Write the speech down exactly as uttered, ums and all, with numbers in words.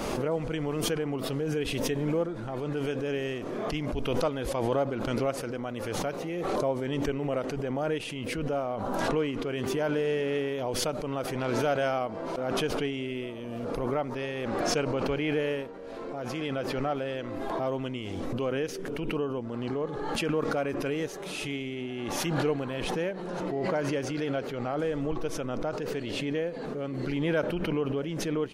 Vreau în primul rând să le mulțumesc reșițenilor, având în vedere timpul total nefavorabil pentru astfel de manifestație, că au venit în număr atât de mare și în ciuda ploii torențiale au stat până la finalizarea acestui program de sărbătorire a Zilei Naționale a României. Doresc tuturor românilor, celor care trăiesc și simt românește, cu ocazia Zilei Naționale, multă sănătate, fericire, împlinirea tuturor dorințelor.